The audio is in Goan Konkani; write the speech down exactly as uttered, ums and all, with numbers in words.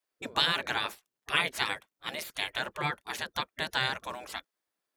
बार ग्राफ, पाय चार्ट आनी स्कॅटर प्लॉट अशे तक्ते तयार करूंक शकता.